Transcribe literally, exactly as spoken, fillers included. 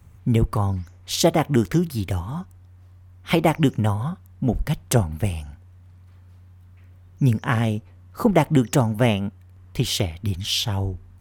Nếu con sẽ đạt được thứ gì đó, hãy đạt được nó một cách trọn vẹn. Nhưng ai không đạt được trọn vẹn thì sẽ đến sau.